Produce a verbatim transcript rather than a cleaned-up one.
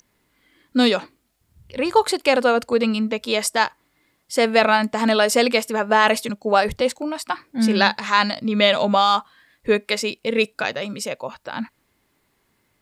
No joo. Rikokset kertoivat kuitenkin tekijästä sen verran, että hänellä oli selkeästi vähän vääristynyt kuva yhteiskunnasta, mm. sillä hän nimenomaan hyökkäsi rikkaita ihmisiä kohtaan.